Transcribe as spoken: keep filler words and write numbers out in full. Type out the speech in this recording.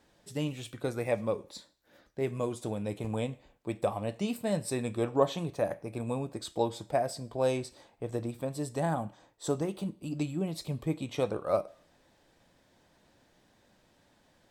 It's dangerous because they have modes. They have modes to win. They can win with dominant defense and a good rushing attack. They can win with explosive passing plays if the defense is down. So they can the units can pick each other up.